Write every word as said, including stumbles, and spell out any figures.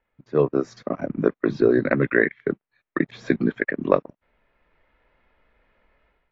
Until this time, the Brazilian emigration reached significant level.